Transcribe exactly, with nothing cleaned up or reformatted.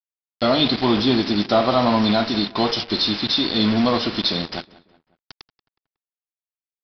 Per ogni tipologia di attività verranno nominati dei coach specifici e in numero sufficiente.